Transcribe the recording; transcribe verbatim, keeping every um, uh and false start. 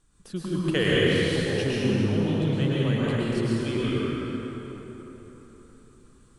two Ks, children only to make my case clear.